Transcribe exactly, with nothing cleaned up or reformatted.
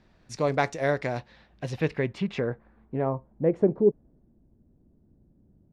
is going back to Erica as a fifth grade teacher, you know, make some cool